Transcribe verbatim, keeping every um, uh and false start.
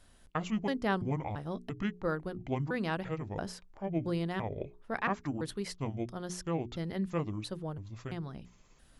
As we went down one aisle, a big bird went blundering out ahead of us, probably an owl, for afterwards we stumbled on a skeleton and feathers of one of the family.